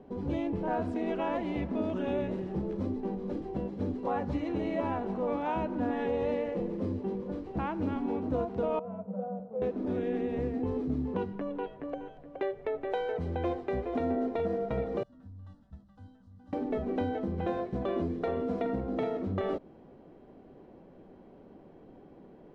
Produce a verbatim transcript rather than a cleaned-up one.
Nitasirahi bure kwa ajili yako anaye ana mtoto kwetwe.